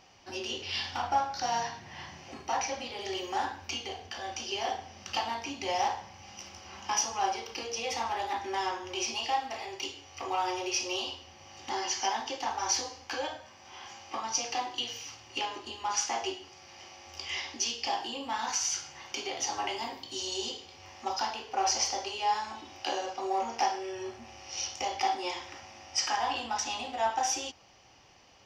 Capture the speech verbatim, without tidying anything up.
Jadi apakah empat lebih dari lima? Tidak, karena tiga, karena tidak. Langsung lanjut ke J sama dengan enam. Di sini kan berhenti pengulangannya di sini. Nah, sekarang kita masuk ke pengecekan if yang I-max tadi. Jika I-max tidak sama dengan I, maka diproses tadi yang e, pengurutan datanya. Sekarang I-max-nya ini berapa sih?